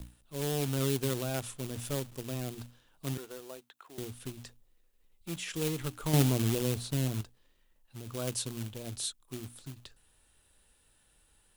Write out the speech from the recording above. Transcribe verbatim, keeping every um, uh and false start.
Oh, merry their laugh when they felt the land under their light, cool feet. Each laid her comb on the yellow sand, and the gladsome dance grew fleet.